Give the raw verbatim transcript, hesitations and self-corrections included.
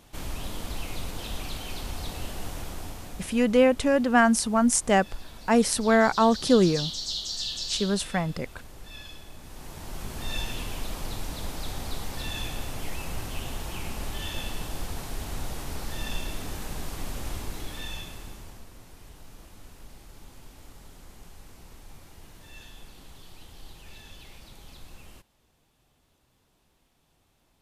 If you dare to advance one step, I swear I'll kill you. She was frantic.